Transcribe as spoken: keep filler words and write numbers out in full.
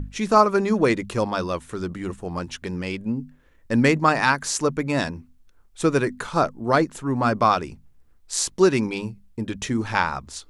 she thought of a new way to kill my love for the beautiful Munchkin maiden, and made my axe slip again, so that it cut right through my body, splitting me into two halves.